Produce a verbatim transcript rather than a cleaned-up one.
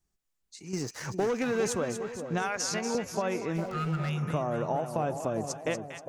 Jesus. Well, look at it this way. Not a single fight in the main card. All five fights.